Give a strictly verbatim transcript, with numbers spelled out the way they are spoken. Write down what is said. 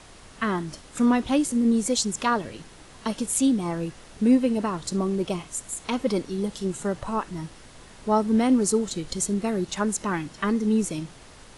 and, from my place in the musicians' gallery, I could see Mary moving about among the guests, evidently looking for a partner, while the men resorted to some very transparent and amusing,